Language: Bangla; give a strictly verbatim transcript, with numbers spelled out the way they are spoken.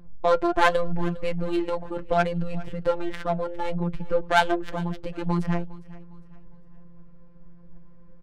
অততালম বলতে দুই লঘুর পরে দুই ধৃতমের সমন্বয়ে গঠিত তালম সমষ্টিকে বোঝায়।